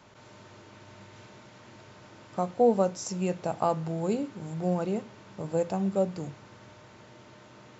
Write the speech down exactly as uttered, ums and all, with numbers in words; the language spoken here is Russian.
какого цвета обои в море в этом году